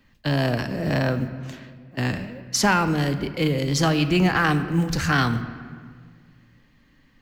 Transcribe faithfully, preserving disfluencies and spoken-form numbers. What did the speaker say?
Uh, uh, uh, samen uh, zal je dingen aan moeten gaan